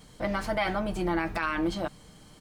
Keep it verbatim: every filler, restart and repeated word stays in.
เป็นนักแสดงต้องมีจินตนาการไม่ใช่